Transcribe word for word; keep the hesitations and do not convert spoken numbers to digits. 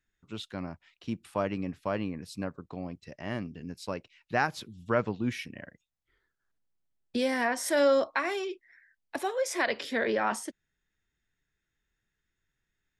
just going to keep fighting and fighting, and it's never going to end. And it's like, that's revolutionary. Yeah. So I, I've always had a curiosity